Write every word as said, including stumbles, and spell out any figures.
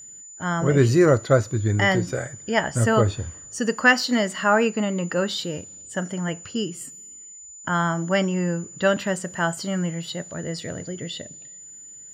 Um, well, there's zero trust between the and, two sides. Yeah. No so, question. so the question is, how are you going to negotiate something like peace um, when you don't trust the Palestinian leadership or the Israeli leadership?